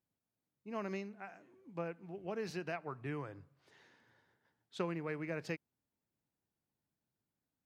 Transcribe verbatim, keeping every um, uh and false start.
You know what I mean? I, but what is it that we're doing? So anyway, we got to take